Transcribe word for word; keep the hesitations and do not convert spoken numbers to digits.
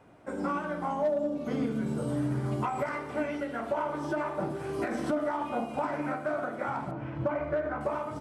Minding my own business. A guy came in the barbershop and took out the fight another guy right there in the barbershop.